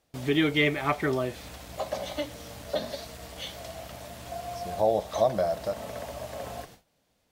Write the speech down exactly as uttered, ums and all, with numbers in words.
Video game afterlife. It's the Hall of Combat.